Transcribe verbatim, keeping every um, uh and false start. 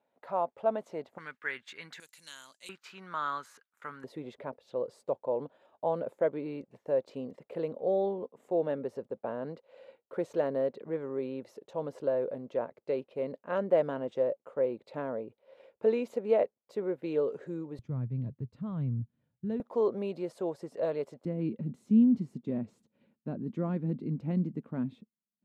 car plummeted from a bridge into a canal eighteen miles from the Swedish capital, Stockholm, on February the thirteenth, killing all four members of the band, Chris Leonard, River Reeves, Thomas Lowe and Jack Dakin, and their manager, Craig Tarry. Police have yet to reveal who was driving at the time. Local media sources earlier today had seemed to suggest that the driver had intended the crash